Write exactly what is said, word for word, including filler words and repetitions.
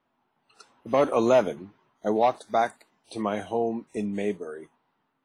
About eleven, I walked back to my home in Maybury.